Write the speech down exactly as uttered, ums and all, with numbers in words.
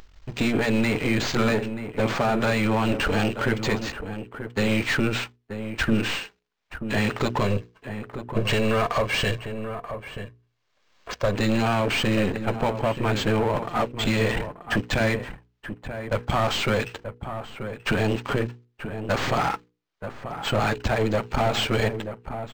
give a name, you select the folder you want to encrypt it, then you choose, then you choose, then you click on, then you click on general option, general option. After the general option, a pop-up message will appear to type, to type the password, the password to encrypt to the file. So I type the password